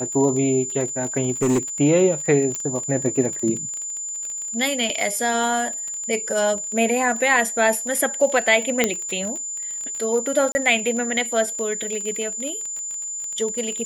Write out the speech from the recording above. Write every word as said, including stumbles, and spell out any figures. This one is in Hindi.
तू अभी क्या क्या कहीं पे लिखती है या फिर सिर्फ अपने तक ही रख रही है? नहीं नहीं ऐसा। देख अ, मेरे यहाँ पे आसपास में सबको पता है कि मैं लिखती हूँ। तो ट्वेंटी नाइनटीन में मैंने फर्स्ट पोएट्री लिखी थी अपनी, जो कि लिखी